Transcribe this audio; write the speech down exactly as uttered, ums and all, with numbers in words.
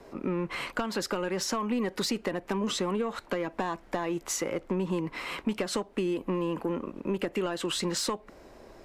Kansallisgalleriassa on linjattu siten, että museon johtaja päättää itse, että mihin, mikä sopii, niin kuin, mikä tilaisuus sinne sopii.